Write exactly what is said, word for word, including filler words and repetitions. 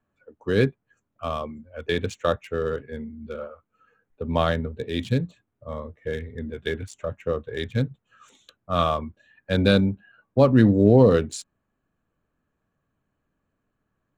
a grid, um, a data structure in the, the mind of the agent, okay, in the data structure of the agent. Um, and then what rewards